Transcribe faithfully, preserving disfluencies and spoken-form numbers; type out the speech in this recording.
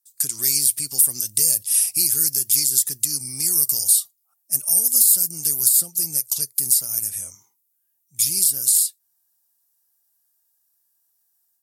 could raise people from the dead. He heard that Jesus could do miracles. And all of a sudden, there was something that clicked inside of him. Jesus